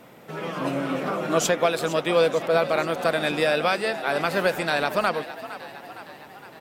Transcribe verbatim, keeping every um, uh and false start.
No sé cuál es el motivo de Cospedal para no estar en el Día del Valle. Además es vecina de la zona. Porque